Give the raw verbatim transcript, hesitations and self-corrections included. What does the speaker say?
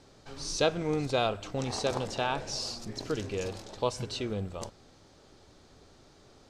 Seven wounds out of twenty-seven attacks. It's pretty good. Plus the two invuln.